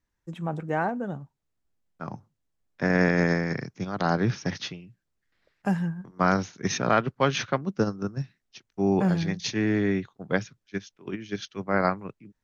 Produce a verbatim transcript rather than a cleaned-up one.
De madrugada, não. Não. É, tem horário certinho. Aham, Mas esse horário pode ficar mudando, né? Tipo, a aham, gente conversa com o gestor e o gestor vai lá no- e